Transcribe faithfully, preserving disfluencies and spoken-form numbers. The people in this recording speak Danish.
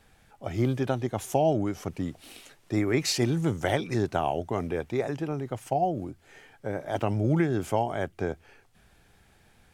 Og hele det, der ligger forud, fordi det er jo ikke selve valget, der er afgørende der. Det er alt det, der ligger forud. Er der mulighed for, at